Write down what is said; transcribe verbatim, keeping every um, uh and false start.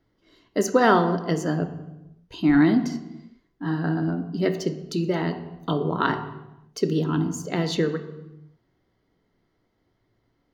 As well as a parent, uh, you have to do that a lot, to be honest, as you're